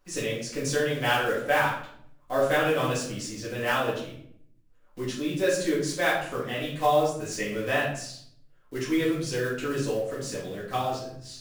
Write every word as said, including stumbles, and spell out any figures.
Reasonings concerning matter of fact are founded on a species of analogy, which leads us to expect from any cause the same events, which we have observed to result from similar causes.